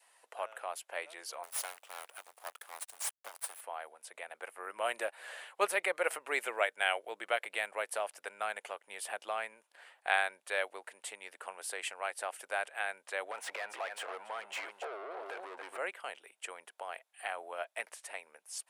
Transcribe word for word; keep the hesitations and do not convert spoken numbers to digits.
podcast pages on SoundCloud, Apple Podcast and Spotify. Once again, a bit of a reminder. We'll take a bit of a breather right now. We'll be back again right after the nine o'clock news headline, and uh, we'll continue the conversation right after that. And uh, once again, I'd like to remind you all that we'll be very kindly joined by our entertainment